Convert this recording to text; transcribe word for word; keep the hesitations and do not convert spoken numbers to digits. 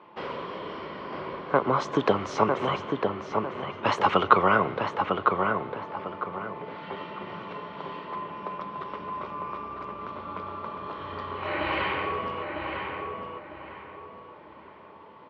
That must have done something. That must have done something. Best have a look around. Best have a look around. Best have a look around.